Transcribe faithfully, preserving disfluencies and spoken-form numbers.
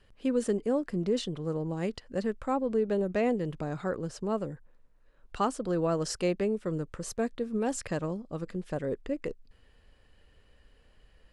He was an ill-conditioned little mite that had probably been abandoned by a heartless mother, possibly while escaping from the prospective mess kettle of a Confederate picket.